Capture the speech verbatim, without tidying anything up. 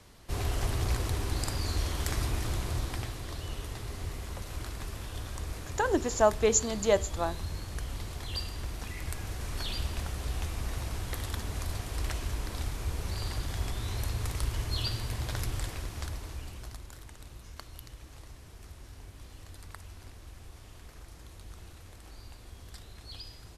Кто написал песню детства?